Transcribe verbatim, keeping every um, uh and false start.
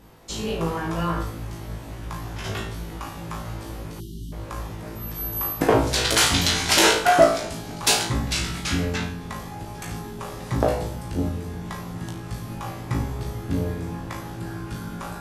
Cheating while I'm gone.